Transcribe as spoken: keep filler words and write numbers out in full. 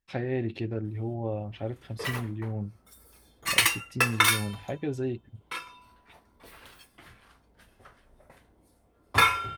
خيالي كده اللي هو مش عارف خمسين مليون أو ستين مليون حاجة زي كده.